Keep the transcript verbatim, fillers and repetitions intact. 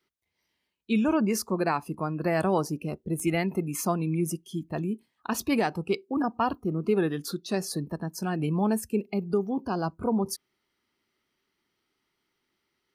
Il loro discografico Andrea Rosi, che è presidente di Sony Music Italy, ha spiegato che una parte notevole del successo internazionale dei Måneskin è dovuta alla promozione